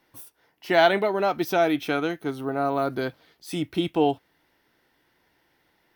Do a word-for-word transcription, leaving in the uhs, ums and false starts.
chatting, but we're not beside each other because we're not allowed to see people